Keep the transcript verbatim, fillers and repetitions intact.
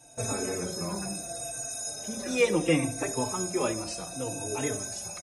ピーピーエー の件、結構反響ありました。どうもありがとうございました。